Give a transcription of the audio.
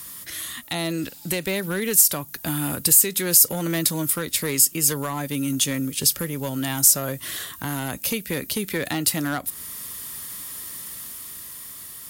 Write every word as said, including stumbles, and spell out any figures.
And their bare-rooted stock, uh, deciduous, ornamental and fruit trees, is arriving in June, which is pretty well now. So uh, keep your keep your antenna up.